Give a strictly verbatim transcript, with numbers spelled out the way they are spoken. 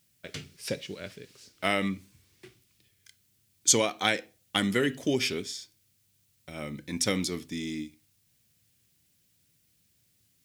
like sexual ethics? Um, so I, I I'm very cautious um, in terms of the